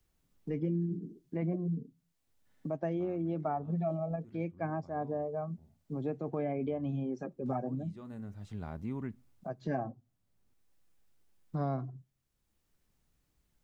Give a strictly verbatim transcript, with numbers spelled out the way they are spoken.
लेकिन लेकिन बताइए, ये बारबी डॉल वाला 것들이 केक कहाँ से आ 보일까요? जाएगा? मुझे तो कोई आइडिया नहीं है ये सब के बारे 어, में। 이전에는 사실 라디오를 अच्छा। हाँ।